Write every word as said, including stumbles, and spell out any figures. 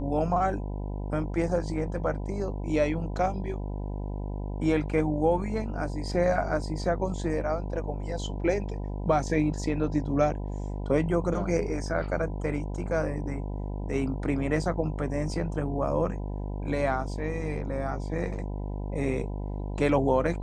jugó mal, no empieza el siguiente partido y hay un cambio, y el que jugó bien, así sea, así sea considerado entre comillas suplente, va a seguir siendo titular. Entonces yo creo que esa característica de, de, de imprimir esa competencia entre jugadores le hace, le hace eh, que los jugadores